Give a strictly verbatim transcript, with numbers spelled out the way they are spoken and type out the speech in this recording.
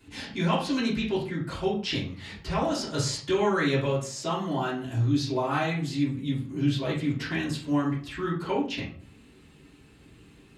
You help so many people through coaching. Tell us a story about someone whose lives you've, you've, whose life you've transformed through coaching.